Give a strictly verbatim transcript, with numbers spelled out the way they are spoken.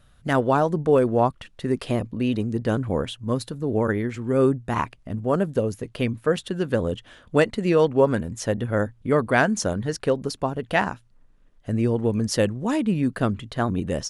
Now while the boy walked to the camp leading the dun horse, most of the warriors rode back, and one of those that came first to the village went to the old woman and said to her, "Your grandson has killed the spotted calf." And the old woman said, "Why do you come to tell me this?